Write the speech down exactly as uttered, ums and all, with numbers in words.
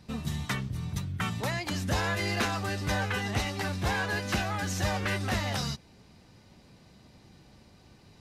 When you started out with nothing and you're proud that you're a self-made man.